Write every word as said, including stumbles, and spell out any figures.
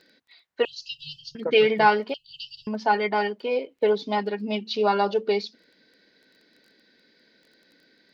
फिर उसके बाद उसमें कर तेल सकते हैं। डाल के मसाले डाल के फिर उसमें अदरक मिर्ची वाला जो पेस्ट